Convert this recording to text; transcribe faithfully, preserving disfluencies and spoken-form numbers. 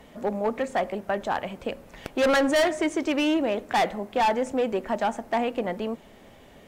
वो मोटरसाइकिल पर जा रहे थे। ये मंजर सीसीटीवी में कैद हो गया, जिसमें देखा जा सकता है कि नदीम